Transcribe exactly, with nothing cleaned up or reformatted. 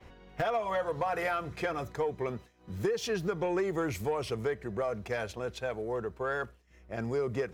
Hello, everybody. I'm Kenneth Copeland. This is the Believer's Voice of Victory broadcast. Let's have a word of prayer, and we'll get